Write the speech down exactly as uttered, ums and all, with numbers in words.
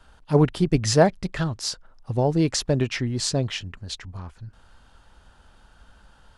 I would keep exact accounts of all the expenditure you sanctioned, Mister Boffin.